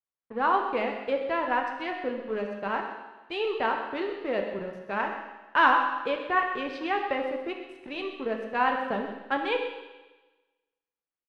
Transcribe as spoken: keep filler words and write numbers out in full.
राव के एकटा राष्ट्रीय फिल्म पुरस्कार, तीनटा फिल्म फेयर पुरस्कार आ एकटा एशिया पैसिफिक स्क्रीन पुरस्कार संग अनेक